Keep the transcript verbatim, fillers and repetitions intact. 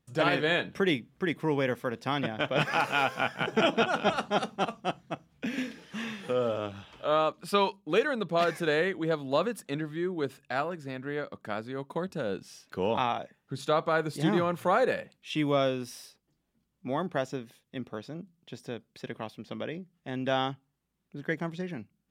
Dive I mean, in. Pretty pretty cruel way to refer to Tanya. But uh. Uh, so later in the pod today, we have Lovett's interview with Alexandria Ocasio-Cortez. Cool. Uh, who stopped by the studio yeah. on Friday. She was more impressive in person, just to sit across from somebody. And uh, it was a great conversation.